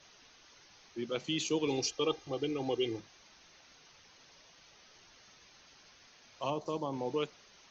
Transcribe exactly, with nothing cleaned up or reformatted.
بيبقى فيه شغل مشترك ما بيننا وما بينهم. اه طبعا موضوع